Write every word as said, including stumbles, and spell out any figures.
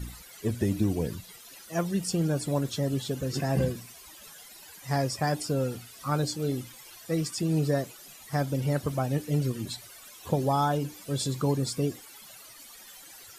if they do win. Every team that's won a championship has had a has had to honestly face teams that have been hampered by injuries. Kawhi versus Golden State.